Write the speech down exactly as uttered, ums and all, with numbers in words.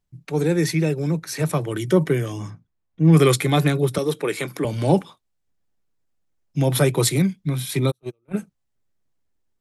podría decir alguno que sea favorito, pero uno de los que más me han gustado es, por ejemplo, Mob, Mob Psycho cien. No sé si lo has oído hablar.